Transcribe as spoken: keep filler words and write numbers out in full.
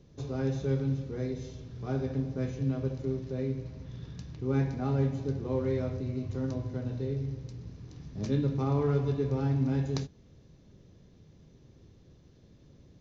thy servants grace, by the confession of a true faith, to acknowledge the glory of the eternal Trinity, and in the power of the divine majesty